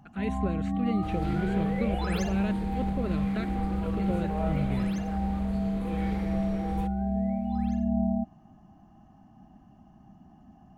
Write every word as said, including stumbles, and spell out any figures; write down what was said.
Eisler, Studeničový, musel znovu prehovárať, odpovedal tak, ako to len on vie.